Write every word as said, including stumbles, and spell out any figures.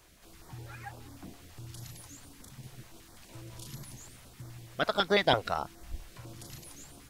また隠れたんか。